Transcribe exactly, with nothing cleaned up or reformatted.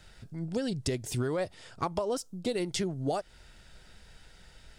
really dig through it. Um, but let's get into what